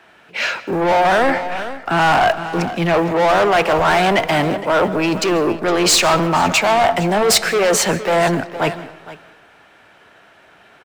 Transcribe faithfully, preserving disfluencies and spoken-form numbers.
roar, uh, you know, roar like a lion, and or we do really strong mantra, and those kriyas have been like